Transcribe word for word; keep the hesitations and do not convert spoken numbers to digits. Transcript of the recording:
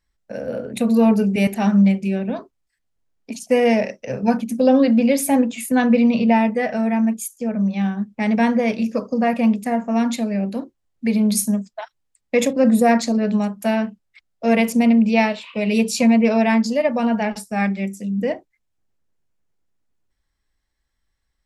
Ee, çok zordur diye tahmin ediyorum. İşte e, vakit bulabilirsem ikisinden birini ileride öğrenmek istiyorum ya. Yani ben de ilkokuldayken gitar falan çalıyordum birinci sınıfta. Ve çok da güzel çalıyordum hatta. Öğretmenim diğer böyle yetişemediği öğrencilere bana ders verdirtirdi.